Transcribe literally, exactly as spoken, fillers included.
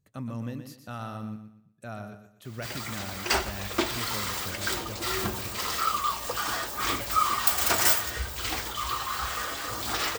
a moment um, uh, to recognize that people